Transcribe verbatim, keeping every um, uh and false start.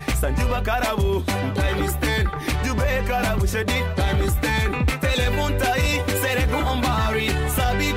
Sanjuba Karabu, time is ten. Jube Karabu, Shedi, time is ten. Telepuntai, Sereku Ombari, Sabi